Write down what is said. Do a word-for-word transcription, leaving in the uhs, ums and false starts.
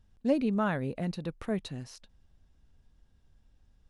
Lady Myrie entered a protest.